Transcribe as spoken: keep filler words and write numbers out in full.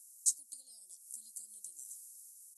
കുട്ടികളെയാണ് പുലി കൊന്നു തിന്നത്.